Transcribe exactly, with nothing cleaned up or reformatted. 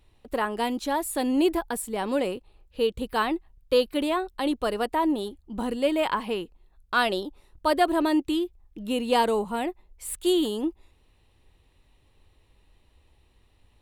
पर्वतरांगांच्या सन्निध असल्यामुळे हे ठिकाण टेकड्या आणि पर्वतांनी भरलेले आहे आणि पदभ्रमंती, गिर्यारोहण, स्कीइंग